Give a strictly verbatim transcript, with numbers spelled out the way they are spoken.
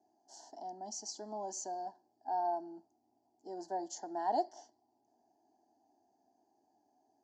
and my sister Melissa. Um, it was very traumatic.